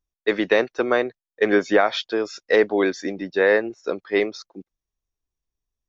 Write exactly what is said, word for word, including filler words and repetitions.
Evidentamein ein ils jasters era buca ils indigens emprems cumplichts.